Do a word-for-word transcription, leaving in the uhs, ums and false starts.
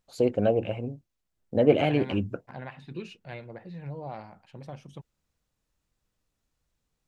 شخصيه النادي الاهلي. النادي يعني الاهلي انا ما الب... انا ما حسيتوش، يعني ما بحسش ان هو عشان مثلا شفت